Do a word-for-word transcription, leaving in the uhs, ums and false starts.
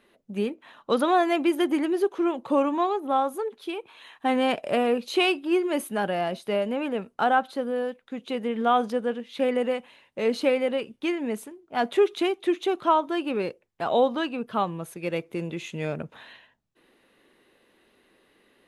Dil. O zaman hani biz de dilimizi kuru- korumamız lazım ki hani e, şey girmesin araya, işte ne bileyim Arapçadır, Kürtçedir, Lazcadır şeyleri e, şeylere girmesin. Yani Türkçe Türkçe kaldığı gibi, ya olduğu gibi kalması gerektiğini düşünüyorum.